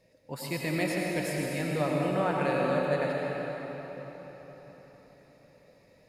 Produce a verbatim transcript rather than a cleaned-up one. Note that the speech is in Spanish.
o siete meses persiguiendo a Bruno alrededor de la escuela.